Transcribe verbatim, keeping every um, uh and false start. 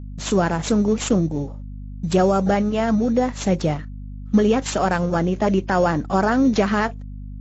Suara sungguh-sungguh. Jawabannya mudah saja. Melihat seorang wanita ditawan orang jahat,